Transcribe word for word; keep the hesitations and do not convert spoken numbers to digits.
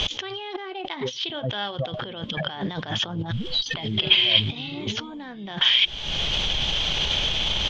人に上がれた白と青と黒とかなんかそんなだっけ。えー、そうなんだ。